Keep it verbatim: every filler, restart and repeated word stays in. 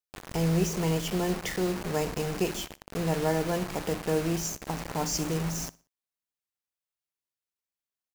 and risk management tool when engaged in the relevant categories of proceedings.